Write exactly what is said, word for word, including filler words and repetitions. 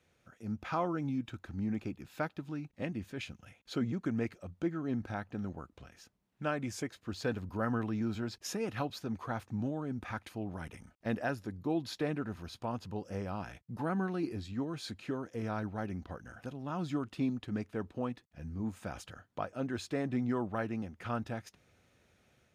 empowering you to communicate effectively and efficiently so you can make a bigger impact in the workplace. ninety-six percent of Grammarly users say it helps them craft more impactful writing. And as the gold standard of responsible A I, Grammarly is your secure A I writing partner that allows your team to make their point and move faster by understanding your writing and context